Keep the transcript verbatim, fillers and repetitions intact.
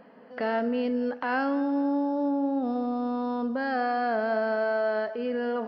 min anba'il